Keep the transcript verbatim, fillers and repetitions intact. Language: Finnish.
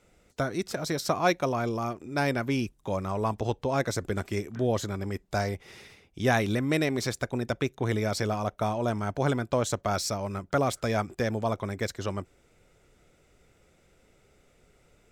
Itse asiassa aika lailla näinä viikkoina ollaan puhuttu aikaisempinakin vuosina nimittäin jäille menemisestä, kun niitä pikkuhiljaa siellä alkaa olemaan. Ja puhelimen toisessa päässä on pelastaja Teemu Valkonen Keski-Suomen